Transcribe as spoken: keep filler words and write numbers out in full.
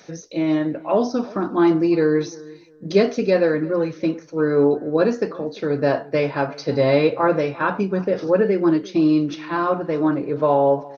and also frontline leaders get together and really think through what is the culture that they have today? Are they happy with it? What do they want to change? How do they want to evolve?